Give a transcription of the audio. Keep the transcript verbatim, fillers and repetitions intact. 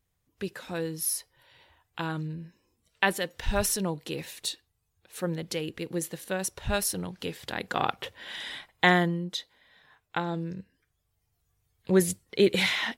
because um, as a personal gift from the deep, it was the first personal gift I got, and um, was it